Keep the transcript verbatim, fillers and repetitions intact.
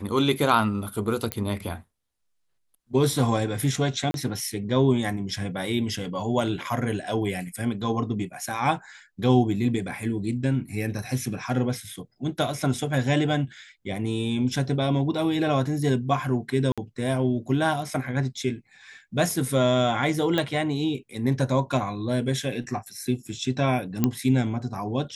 يعني قول لي كده عن خبرتك هناك يعني. بص، هو هيبقى فيه شوية شمس، بس الجو يعني مش هيبقى ايه مش هيبقى هو الحر القوي، يعني فاهم. الجو برضو بيبقى ساقعة. جو بالليل بيبقى حلو جدا. هي انت هتحس بالحر بس الصبح، وانت اصلا الصبح غالبا يعني مش هتبقى موجود قوي الا لو هتنزل البحر وكده وبتاع، وكلها اصلا حاجات تشيل. بس فعايز اقول لك يعني ايه، ان انت توكل على الله يا باشا، اطلع في الصيف في الشتاء. جنوب سيناء ما تتعوضش.